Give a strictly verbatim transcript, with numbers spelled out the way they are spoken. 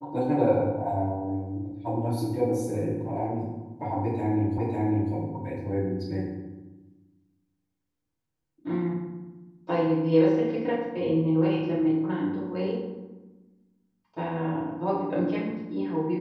داخل آه، اتحدى نفسي وكده، بس لقيتها يعني فحبيتها يعني وخدتها يعني وبقت هواية بالنسبة لي. مم. طيب هي بس الفكرة في إن الواحد لما يكون عنده هواية ف- فهو بيبقى مكمل فيها